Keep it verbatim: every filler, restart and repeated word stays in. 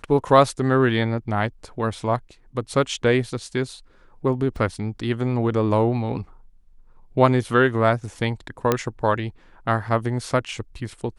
It will cross the meridian at night, worse luck, but such days as this will be pleasant, even with a low moon. One is very glad to think the Crosier party are having such a peaceful